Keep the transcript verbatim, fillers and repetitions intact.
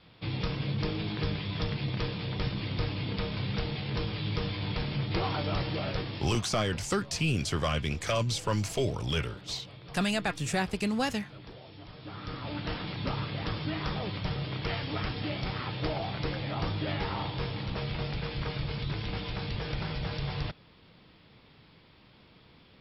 Luke sired thirteen surviving cubs from four litters. Coming up after traffic and weather.